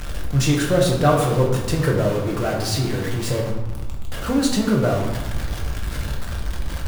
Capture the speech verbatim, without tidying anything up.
When she expressed a doubtful hope that Tinkerbell would be glad to see her, he said, "Who is Tinkerbell?"